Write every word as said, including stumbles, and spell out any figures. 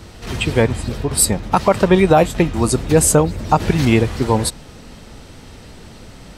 se tiverem cem por cento. A quarta habilidade tem duas ampliações. A primeira que vamos